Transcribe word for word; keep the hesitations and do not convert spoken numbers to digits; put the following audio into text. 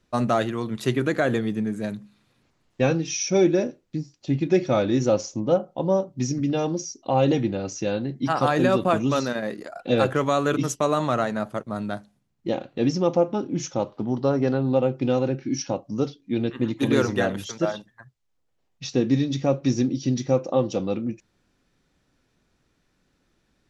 Lan dahil oldum. Çekirdek aile miydiniz yani? Yani şöyle biz çekirdek aileyiz aslında ama bizim binamız aile binası yani. Ha, İlk katta aile biz otururuz. apartmanı. Evet. Akrabalarınız İlk, falan var aynı apartmanda. ya, ya bizim apartman üç katlı. Burada genel olarak binalar hep üç katlıdır. Hı hı, Yönetmelik buna biliyorum, izin gelmiştim daha önce. vermiştir. İşte birinci kat bizim, ikinci kat amcamların,